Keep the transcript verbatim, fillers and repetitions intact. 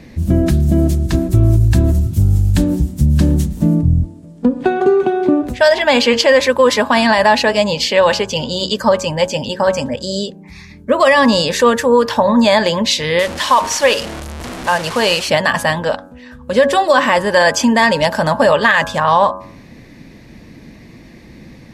说的是美食，吃的是故事，欢迎来到说给你吃，我是景一，一口井的井，一口井的一。如果让你说出童年零食 top three 啊、呃，你会选哪三个？我觉得中国孩子的清单里面可能会有辣条，